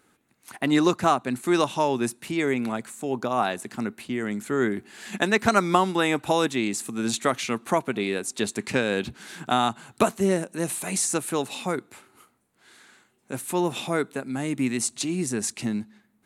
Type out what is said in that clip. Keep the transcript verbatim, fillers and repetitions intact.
And you look up, and through the hole, there's peering like four guys. They're kind of peering through. And they're kind of mumbling apologies for the destruction of property that's just occurred. Uh, but their, their faces are full of hope. They're full of hope that maybe this Jesus can